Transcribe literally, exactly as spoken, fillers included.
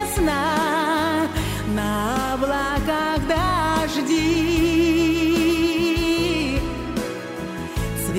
Весна на облаках дожди.